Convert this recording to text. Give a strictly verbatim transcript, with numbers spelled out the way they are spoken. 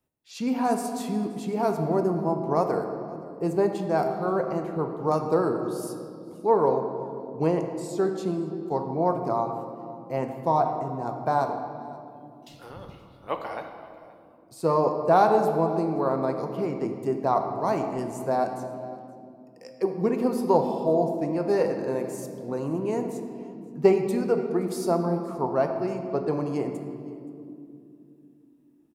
She has two, she has more than one brother. It's mentioned that her and her brothers, plural, went searching for Morgoth and fought in that battle. Oh, okay. So that is one thing where I'm like, okay, they did that right, is that when it comes to the whole thing of it and explaining it, they do the brief summary correctly, but then when you get into